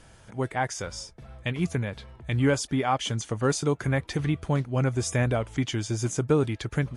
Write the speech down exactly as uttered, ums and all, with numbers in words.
network access, and Ethernet, and U S B options for versatile connectivity. Point one of the standout features is its ability to print